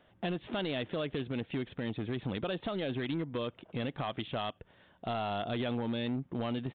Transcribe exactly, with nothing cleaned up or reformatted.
And it's funny, I feel like there's been a few experiences recently, but I was telling you I was reading your book in a coffee shop. Uh, a young woman wanted to